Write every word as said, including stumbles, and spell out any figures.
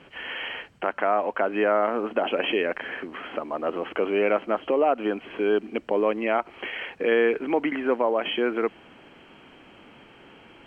Taka okazja zdarza się, jak sama nazwa wskazuje, raz na sto lat, więc Polonia zmobilizowała się,